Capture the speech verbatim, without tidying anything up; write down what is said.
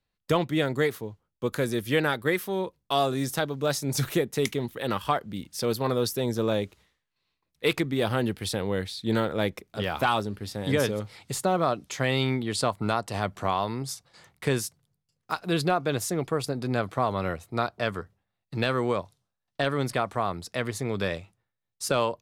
don't be ungrateful, because if you're not grateful, all these type of blessings will get taken in a heartbeat. So it's one of those things that, like, it could be a hundred percent worse, you know, like a yeah. thousand percent. You gotta, so, it's not about training yourself not to have problems, because there's not been a single person that didn't have a problem on earth. Not ever. It never will. Everyone's got problems every single day. So